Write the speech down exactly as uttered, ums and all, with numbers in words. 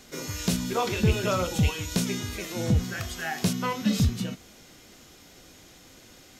You're not going to be dirty. Boys, tickle, tickle, snap, snap. Mum, listen to